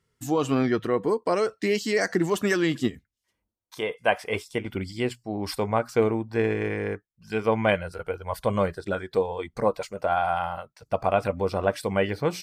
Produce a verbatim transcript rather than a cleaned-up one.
βουός με τον ίδιο τρόπο, παρότι έχει ακριβώς την ίδια λογική. Και εντάξει, έχει και λειτουργίες που στο Mac θεωρούνται δεδομένες, ρε παιδί μου, αυτονόητες. Δηλαδή το, η πρώτη, με τα, τα παράθυρα μπορείς να αλλάξεις το μέγεθος